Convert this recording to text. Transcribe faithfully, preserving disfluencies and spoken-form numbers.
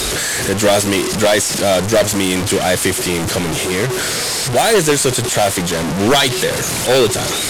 that drives me drives uh, drops me into I fifteen coming here. Why is there such a traffic jam right there all the time?